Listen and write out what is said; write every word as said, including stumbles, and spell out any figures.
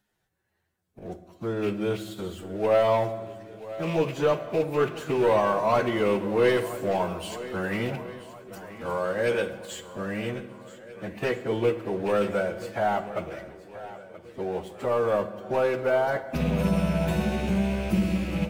We'll clear this as well. And we'll jump over to our audio waveform screen, or our edit screen, and take a look at where that's happening. So we'll start our playback.